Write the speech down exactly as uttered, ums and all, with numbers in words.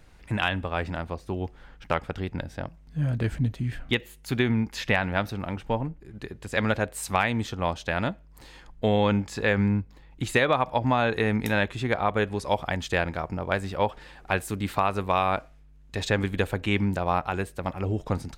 in allen Bereichen einfach so stark vertreten ist, ja. Ja, definitiv. Jetzt zu dem Stern, wir haben es ja schon angesprochen. Das Emulate hat zwei Michelin-Sterne und ähm, ich selber habe auch mal ähm, in einer Küche gearbeitet, wo es auch einen Stern gab. Und da weiß ich auch, als so die Phase war, der Stern wird wieder vergeben, da war alles, da waren alle hochkonzentriert.